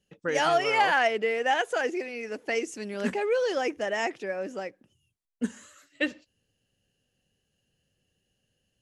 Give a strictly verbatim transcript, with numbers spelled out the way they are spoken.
Oh yeah, I do. That's why I was giving you the face when you're like, I really like that actor. I was like